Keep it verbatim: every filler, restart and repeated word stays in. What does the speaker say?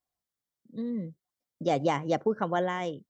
อืม อย่า อย่า อย่าพูดคำว่าไล่